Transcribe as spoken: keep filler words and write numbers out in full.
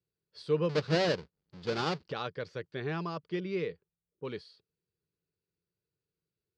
صبح بخیر جناب، کیا کر سکتے ہیں ہم آپ کے لیے؟ پولیس